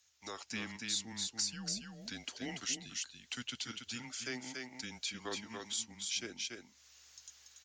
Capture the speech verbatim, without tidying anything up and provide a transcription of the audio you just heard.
Nachdem Sun Xiu den Thron bestieg, tötete Ding Feng den Tyrannen Sun Chen.